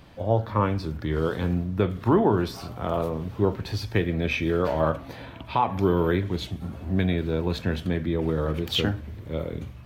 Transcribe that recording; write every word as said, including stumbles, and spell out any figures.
all kinds of beer. And the brewers uh, who are participating this year are Hop Brewery, which many of the listeners may be aware of. It's sure. a uh,